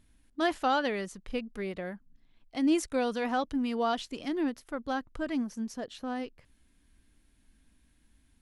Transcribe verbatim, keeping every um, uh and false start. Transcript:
My father is a pig breeder, and these girls are helping me wash the innards for black puddings and such like.